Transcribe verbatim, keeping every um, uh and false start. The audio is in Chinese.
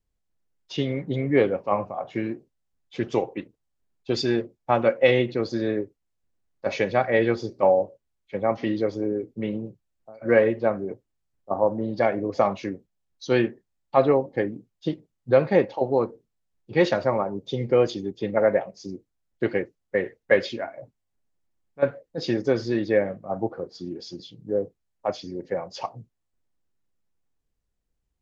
听音乐的方法去去作弊，就是它的 A 就是选项 A 就是哆，选项 B 就是咪、呃、Re 这样子，然后咪这样一路上去，所以它就可以听，人可以透过，你可以想象嘛，你听歌其实听大概两次就可以背背起来了。那那其实这是一件蛮不可思议的事情，因为它其实非常长。